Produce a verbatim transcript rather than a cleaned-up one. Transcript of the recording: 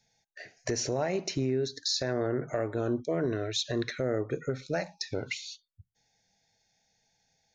The slide used seven argon burners and curved reflectors.